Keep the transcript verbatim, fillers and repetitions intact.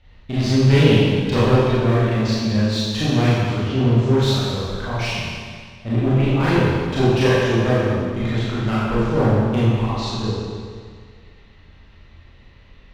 It is in vain to hope to guard against events too mighty for human foresight or precaution, and it would be idle to object to a government because it could not perform impossibility.